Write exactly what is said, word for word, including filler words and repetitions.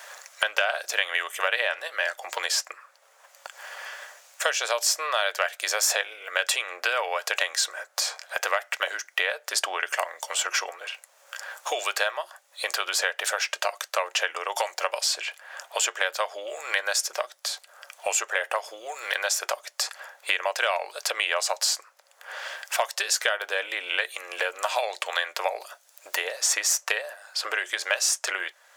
Men der trenger vi jo ikke være enige med komponisten. Førstesatsen er et verk i seg selv med tyngde og ettertenksomhet, etter hvert med hurtighet i store klangkonstruksjoner. Hovedtema, introdusert i første takt av celloer og kontrabasser, og supplert av horn i neste takt, og supplert av horn i neste takt, gir materiale til mye av satsen. Faktisk er det det lille innledende halvtoneintervallet, D, sis, D, som brukes mest til å ut